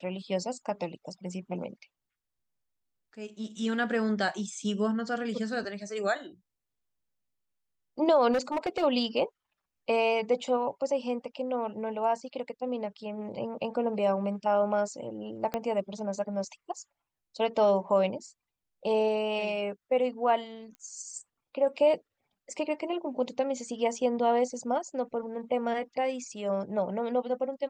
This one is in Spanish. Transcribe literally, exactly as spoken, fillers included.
religiosas, católicas principalmente. Ok, Y, y una pregunta, ¿y si vos no sos religioso lo tenés que hacer igual? No, no es como que te obliguen. Eh, de hecho, pues hay gente que no, no lo hace y creo que también aquí en, en, en Colombia ha aumentado más el- la cantidad de personas agnósticas, sobre todo jóvenes. Ok, Eh, pero igual s- creo que, es que creo que en algún punto también se sigue haciendo a veces más, no por un tema de tradición, no, no, no, no por un tema